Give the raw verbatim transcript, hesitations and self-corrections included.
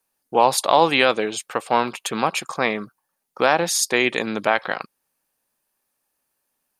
Whilst all the others performed to much acclaim, Gladys stayed in the background.